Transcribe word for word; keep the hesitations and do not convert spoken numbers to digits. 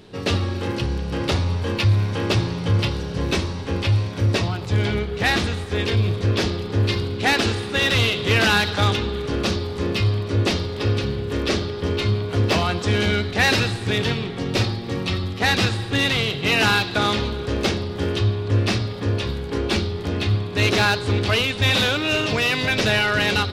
Going to Kansas City, Kansas City, here I come. I'm going to Kansas City, Kansas City, here I come. They got some crazy little women there and